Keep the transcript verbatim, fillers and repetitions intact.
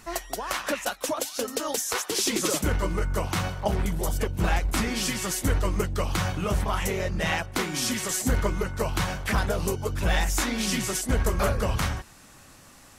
Why? Cause I crushed your little sister. She's a snicker licker, only wants the black tea. She's a snicker licker, loves my hair nappy. She's a snicker licker, kinda hood but classy. She's a snicker licker.